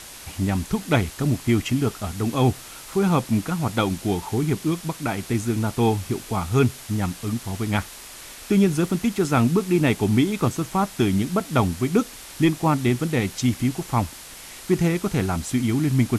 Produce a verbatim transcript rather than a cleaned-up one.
nhằm thúc đẩy các mục tiêu chiến lược ở Đông Âu, phối hợp các hoạt động của khối hiệp ước Bắc Đại Tây Dương NATO hiệu quả hơn nhằm ứng phó với Nga. Tuy nhiên, giới phân tích cho rằng bước đi này của Mỹ còn xuất phát từ những bất đồng với Đức liên quan đến vấn đề chi phí quốc phòng. Vì thế có thể làm suy yếu liên minh quân